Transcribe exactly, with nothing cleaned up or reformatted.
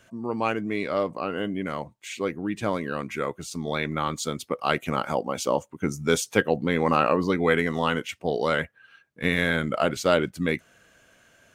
reminded me of, and you know, like retelling your own joke is some lame nonsense, but I cannot help myself because this tickled me when I, I was like waiting in line at Chipotle and I decided to make